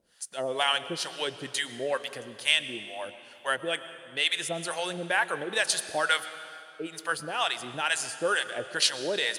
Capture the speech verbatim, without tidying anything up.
are allowing Christian Wood to do more because he can do more, where I feel like maybe the Suns are holding him back, or maybe that's just part of Ayton's personalities. He's not as assertive as Christian Wood is,